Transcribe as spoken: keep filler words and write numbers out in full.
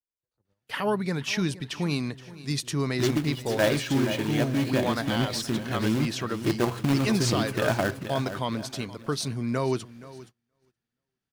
How are we going to choose between these two amazing people as to who we want to ask to come and be sort of the, the insider on the Commons team, the person who knows